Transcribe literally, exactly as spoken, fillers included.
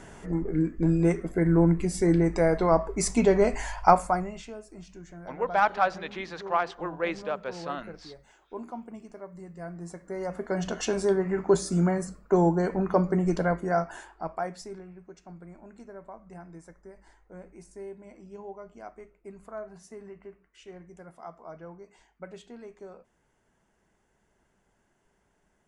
ले, फिर लोन किससे लेता है, तो आप इसकी जगह आप financial institution, when we're baptized into Jesus Christ, we're raised up as sons. उन कंपनी की तरफ ध्यान दे सकते हैं, या फिर कंस्ट्रक्शन से रिलेटेड कुछ सीमेंट्स तो हो गए उन कंपनी की तरफ, या पाइप से रिलेटेड कुछ कंपनी उनकी तरफ आप ध्यान दे सकते हैं। इससे में ये होगा कि आप एक इंफ्रा से रिलेटेड शेयर की तरफ आप आ जाओगे, बट स्टिल एक